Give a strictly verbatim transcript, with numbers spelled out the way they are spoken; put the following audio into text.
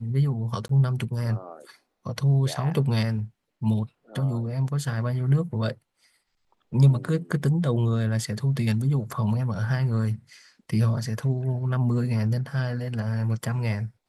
Ví dụ họ thu năm mươi ngàn, Rồi, họ thu sáu dạ, mươi ngàn một, cho dù rồi, em có xài bao nhiêu nước cũng vậy. Nhưng mà cứ cứ ừm, tính đầu người là sẽ thu tiền. Ví dụ phòng em ở hai người thì họ sẽ thu năm mươi ngàn nhân hai lên là một trăm ngàn.